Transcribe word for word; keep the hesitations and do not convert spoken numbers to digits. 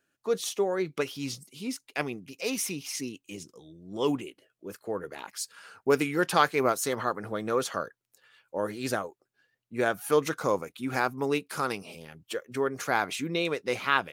good story, but he's, he's, I mean, the A C C is loaded with quarterbacks. Whether you're talking about Sam Hartman, who I know is hurt, or he's out, you have Phil Dracovic, you have Malik Cunningham, J- Jordan Travis, you name it, they have it.